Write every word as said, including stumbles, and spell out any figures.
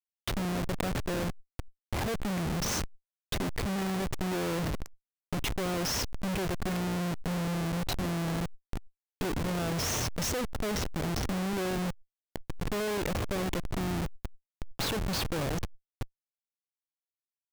uh, the doctor helping us to command the earth, which was under the ground, and uh, it was a safe place for us, and we were very afraid of the surface world.